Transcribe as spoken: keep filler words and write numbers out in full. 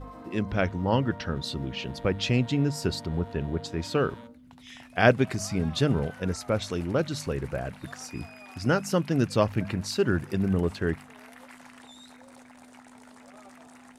impact longer-term solutions by changing the system within which they serve. Advocacy in general, and especially legislative advocacy, is not something that's often considered in the military